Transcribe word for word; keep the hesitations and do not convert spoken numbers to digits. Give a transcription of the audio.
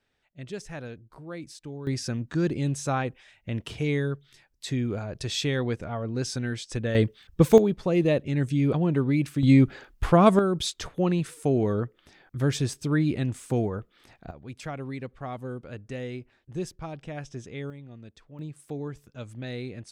and just had a great story, some good insight and care to uh, to share with our listeners today. Before we play that interview, I wanted to read for you Proverbs twenty-four, verses three and four. Uh, we try to read a proverb a day. This podcast is airing on the twenty-fourth of May, and so